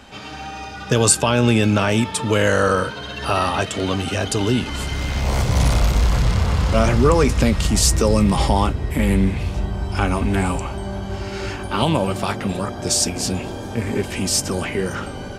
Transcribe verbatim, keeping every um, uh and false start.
There was finally a night where uh, I told him he had to leave. I really think he's still in the haunt, and I don't know. I don't know if I can work this season if he's still here.